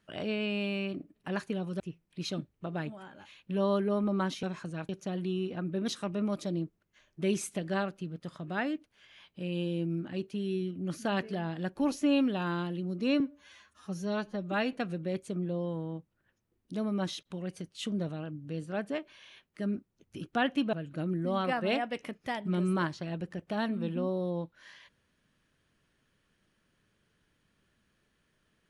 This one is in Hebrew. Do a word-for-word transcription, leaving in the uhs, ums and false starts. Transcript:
הלכתי לעבודה, לישון, בבית. לא, לא ממש וחזרתי. יצא לי, במשך הרבה מאוד שנים, די הסתגרתי בתוך הבית. הייתי נוסעת לקורסים, ללימודים, חוזרת הביתה, ובעצם לא, לא ממש פורצת שום דבר בעזרת זה. גם טיפלתי בה, אבל גם לא הרבה. גם היה בקטן. ממש, היה בקטן ולא...